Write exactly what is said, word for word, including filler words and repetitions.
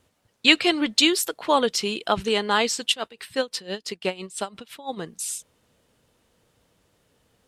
You can reduce the quality of the anisotropic filter to gain some performance.